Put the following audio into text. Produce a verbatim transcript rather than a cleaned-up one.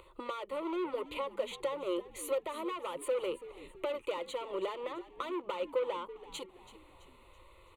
माधवने मोठ्या कष्टाने स्वतःला वाचवले, पण त्याच्या मुलांना आणि बायकोला